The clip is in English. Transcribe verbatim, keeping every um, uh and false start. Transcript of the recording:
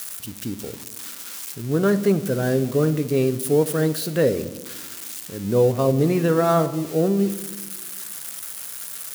people. And when I think that I am going to gain four francs a day, and know how many there are who only